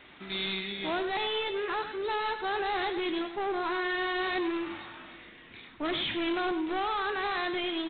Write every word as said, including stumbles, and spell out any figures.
وزين أخلاقنا بالقرآن واشف مرضانا بالقرآن